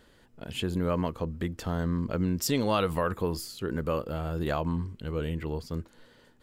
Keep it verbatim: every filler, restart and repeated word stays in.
Uh, she has a new album out called Big Time. I've been seeing a lot of articles written about uh, the album and about Angel Olsen.